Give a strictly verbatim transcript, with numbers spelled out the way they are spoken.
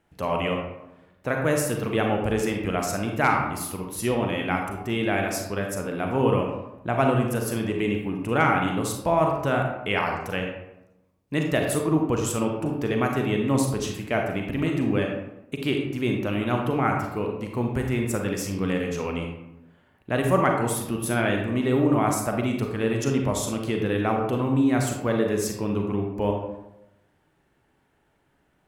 territorio. Tra queste troviamo per esempio la sanità, l'istruzione, la tutela e la sicurezza del lavoro, la valorizzazione dei beni culturali, lo sport e altre. Nel terzo gruppo ci sono tutte le materie non specificate nei primi due e che diventano in automatico di competenza delle singole regioni. La riforma costituzionale del duemilauno ha stabilito che le regioni possono chiedere l'autonomia su quelle del secondo gruppo,